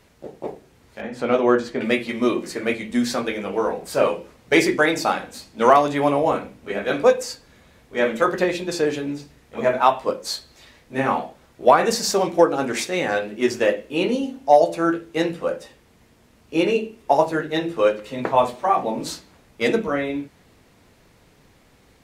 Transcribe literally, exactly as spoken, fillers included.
Okay, so in other words, it's going to make you move. It's going to make you do something in the world. So, basic brain science, neurology one oh one. We have inputs, we have interpretation decisions, and we have outputs. Now, why this is so important to understand is that any altered input, any altered input can cause problems in the brain